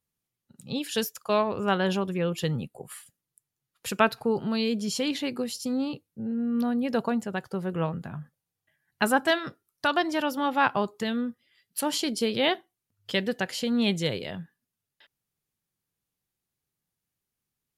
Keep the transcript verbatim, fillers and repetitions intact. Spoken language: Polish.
I wszystko zależy od wielu czynników. W przypadku mojej dzisiejszej gościni no nie do końca tak to wygląda. A zatem to będzie rozmowa o tym, co się dzieje, kiedy tak się nie dzieje.